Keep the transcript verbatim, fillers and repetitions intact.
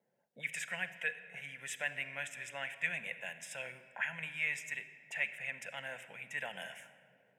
You've described that he was spending most of his life doing it then, so how many years did it take for him to unearth what he did unearth?